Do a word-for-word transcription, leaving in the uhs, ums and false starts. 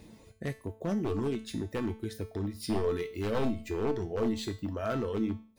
Ecco, quando noi ci mettiamo in questa condizione e ogni giorno, ogni settimana, ogni